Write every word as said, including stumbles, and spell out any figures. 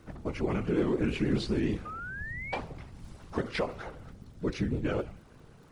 what you want to do is use the quick chuck, which you can get